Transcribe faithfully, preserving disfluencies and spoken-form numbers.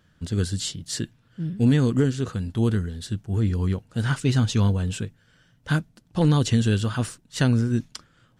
这个是其次。嗯，我们有认识很多的人是不会游泳，可是他非常喜欢玩水。他碰到潜水的时候，他像是